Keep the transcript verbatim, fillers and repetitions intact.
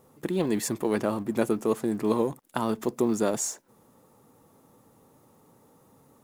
príjemné by som povedal byť na tom telefóne dlho, ale potom zas